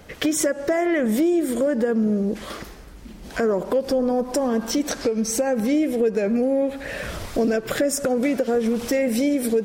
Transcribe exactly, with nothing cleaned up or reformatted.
qui s'appelle « Vivre d'amour ». Alors, quand on entend un titre comme ça, « Vivre d'amour », on a presque envie de rajouter « Vivre